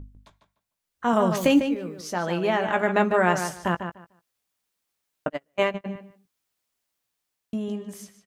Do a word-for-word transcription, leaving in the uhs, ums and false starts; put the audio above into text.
Oh, thank, thank you, Sally. Sally. Yeah, yeah, I remember, remember us. Uh, and means